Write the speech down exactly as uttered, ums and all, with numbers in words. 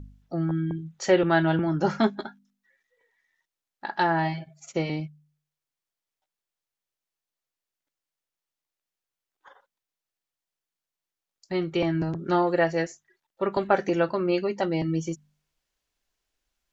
un ser humano al mundo. Ay, sí, entiendo. No, gracias por compartirlo conmigo y también me hiciste